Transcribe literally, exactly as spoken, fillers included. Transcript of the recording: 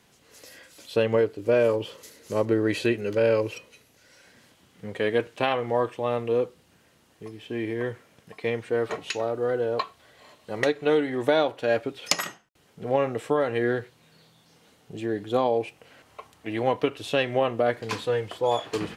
Same way with the valves. I'll be reseating the valves. Okay, I got the timing marks lined up. You can see here, the camshaft will slide right out. Now make note of your valve tappets. The one in the front here is your exhaust. You want to put the same one back in the same slot for the